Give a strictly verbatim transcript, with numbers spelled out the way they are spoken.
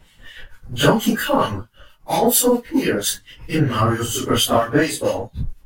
Donkey Kong also appears in Mario Superstar Baseball.